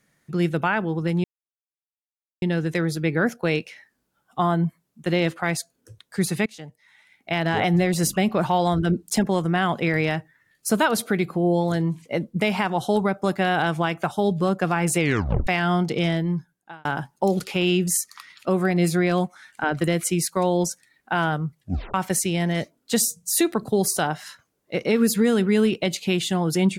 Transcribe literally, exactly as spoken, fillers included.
believe the Bible, well, then you, you know that there was a big earthquake on the day of Christ's crucifixion. And uh, yeah. and there's this banquet hall on the Temple of the Mount area. So that was pretty cool. And, and they have a whole replica of like the whole book of Isaiah found in uh, old caves over in Israel, uh, the Dead Sea Scrolls, um, prophecy in it, just super cool stuff. It, it was really, really educational. It was interesting.